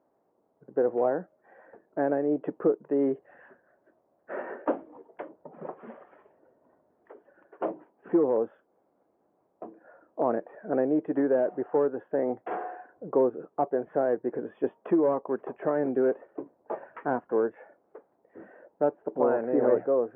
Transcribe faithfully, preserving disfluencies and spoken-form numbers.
a bit of wire, and I need to put the fuel hose on it, and I need to do that before this thing goes up inside because it's just too awkward to try and do it afterwards. That's the plan. We'll see anyway. How it goes.